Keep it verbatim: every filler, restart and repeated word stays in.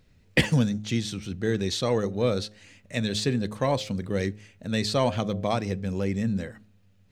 when Jesus was buried, they saw where it was, and they're sitting across from the grave, and they saw how the body had been laid in there.